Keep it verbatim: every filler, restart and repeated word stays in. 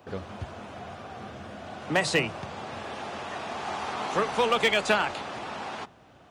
Messi. Fruitful looking attack.